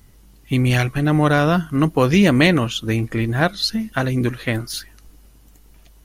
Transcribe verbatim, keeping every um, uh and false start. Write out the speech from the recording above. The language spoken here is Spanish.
y mi alma enamorada no podía menos de inclinarse a la indulgencia.